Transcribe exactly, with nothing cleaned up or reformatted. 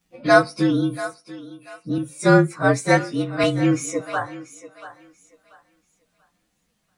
loves to eat, inserts herself in my Lucifer.